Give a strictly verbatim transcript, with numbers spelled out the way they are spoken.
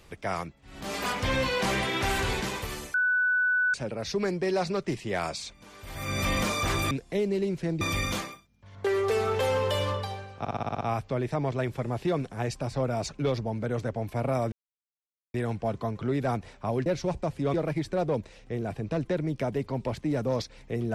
El resumen de las noticias. En el incendio. Actualizamos la información. A estas horas, los bomberos de Ponferrada dieron por concluida a última su actuación registrado en la central térmica de Compostilla dos, en la